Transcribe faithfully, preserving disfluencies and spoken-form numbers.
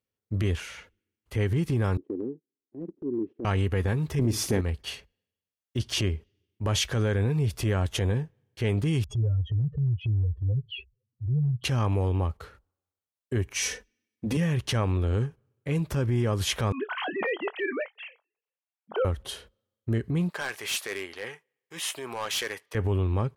bir. Tevhid inancını her türlü şaibeden temizlemek. iki. Başkalarının ihtiyacını kendi ihtiyacını tercih etmek. Bir kâm olmak. üç. Diğer kâmlığı en tabii alışkanlık haline getirmek. dört. Mümin kardeşleriyle hüsnü muaşerette bulunmak